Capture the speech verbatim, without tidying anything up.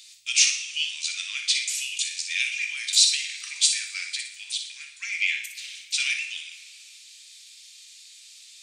The trouble was, in the nineteen forties, the only way to speak across the Atlantic was by radio, so anyone